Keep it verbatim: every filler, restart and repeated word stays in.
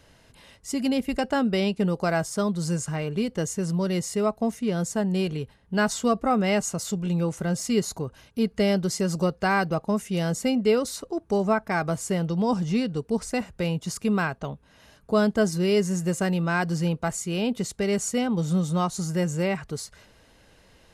Significa também que no coração dos israelitas se esmoreceu a confiança nele, na sua promessa, sublinhou Francisco, e tendo-se esgotado a confiança em Deus, o povo acaba sendo mordido por serpentes que matam. Quantas vezes, desanimados e impacientes, perecemos nos nossos desertos,